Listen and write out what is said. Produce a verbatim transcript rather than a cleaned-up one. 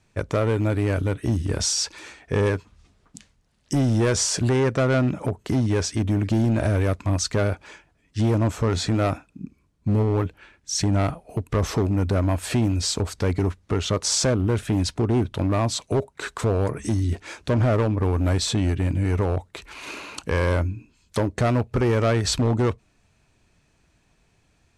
när det gäller I S. Eh, I S-ledaren och I S-ideologin är ju att man ska genomföra sina mål, sina operationer där man finns, ofta i grupper, så att celler finns både utomlands och kvar i de här områdena i Syrien och Irak. Eh, de kan operera i små grupper